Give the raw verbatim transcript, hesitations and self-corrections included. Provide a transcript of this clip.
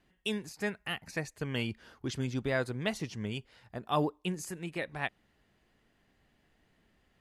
instant access to me, which means you'll be able to message me and I will instantly get back.